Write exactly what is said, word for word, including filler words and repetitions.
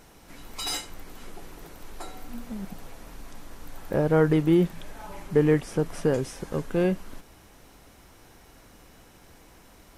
error D B delete success. Okay,